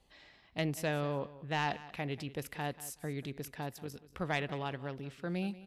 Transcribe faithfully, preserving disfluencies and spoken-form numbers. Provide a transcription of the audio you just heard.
And so that kind of deepest cuts, or your deepest cuts, was provided a lot of relief for me.